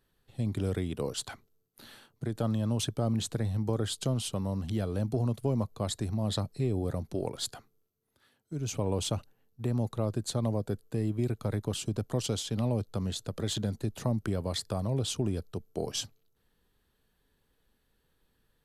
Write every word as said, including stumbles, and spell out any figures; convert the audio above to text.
Henkilöriidoista. Britannian uusi pääministeri Boris Johnson on jälleen puhunut voimakkaasti maansa E U-eron puolesta. Yhdysvalloissa demokraatit sanovat, ettei virkarikossyyteprosessin aloittamista presidentti Trumpia vastaan ole suljettu pois.